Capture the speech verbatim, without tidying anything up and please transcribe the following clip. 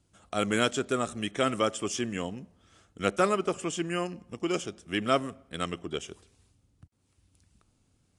על מנת שתן לך מכאן ועד שלושים יום, ונתן לה בתוך שלושים יום מקודשת, ואם לאו אינה מקודשת.